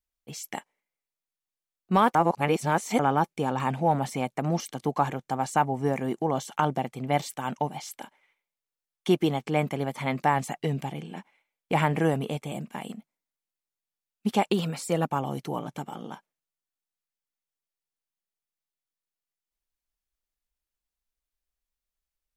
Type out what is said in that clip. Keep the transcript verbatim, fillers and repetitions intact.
Maata avokarisella lattialla hän huomasi, että musta tukahduttava savu vyöryi ulos Albertin verstaan ovesta. Kipinät lentelivät hänen päänsä ympärillä, ja hän ryömi eteenpäin. Mikä ihme siellä paloi tuolla tavalla?